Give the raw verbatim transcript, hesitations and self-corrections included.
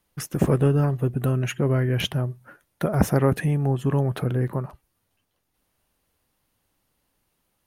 استعفا دادم و به دانشگاه برگشتم تا اثرات این موضوع رو مطالعه کنم.